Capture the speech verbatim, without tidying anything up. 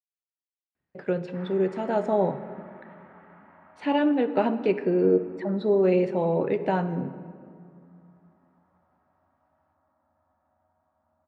그런 장소를 찾아서 사람들과 함께 그 장소에서 일단